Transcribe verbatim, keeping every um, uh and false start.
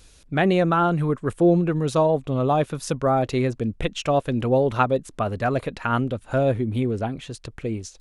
Many a man who had reformed and resolved on a life of sobriety has been pitched off into old habits by the delicate hand of her whom he was anxious to please.